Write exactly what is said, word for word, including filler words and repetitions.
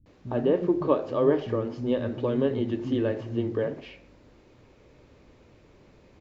are there food courts or restaurants near Employment Agency Licensing Branch?